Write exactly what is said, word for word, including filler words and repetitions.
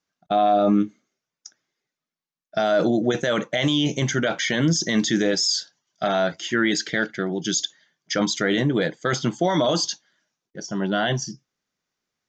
um, uh, without any introductions into this uh, curious character, we'll just jump straight into it. First and foremost, guess number nine,